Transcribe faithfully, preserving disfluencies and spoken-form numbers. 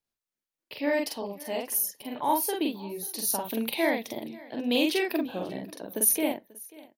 Keratolytics can also be used to soften keratin, a major component of the skin.